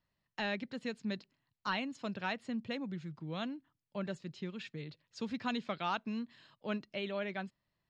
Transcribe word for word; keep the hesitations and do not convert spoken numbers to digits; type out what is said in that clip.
äh, gibt es jetzt mit eins von dreizehn Playmobil-Figuren und das wird tierisch wild. So viel kann ich verraten. Und ey Leute, ganz